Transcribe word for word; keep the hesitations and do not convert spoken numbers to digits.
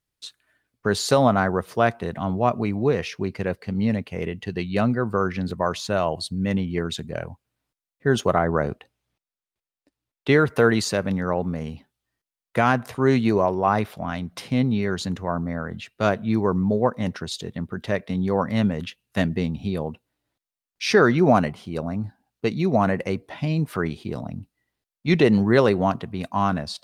Priscilla and I reflected on what we wish we could have communicated to the younger versions of ourselves many years ago. Here's what I wrote. Dear thirty-seven-year-old me, God threw you a lifeline ten years into our marriage, but you were more interested in protecting your image than being healed. Sure, you wanted healing, but you wanted a pain-free healing. You didn't really want to be honest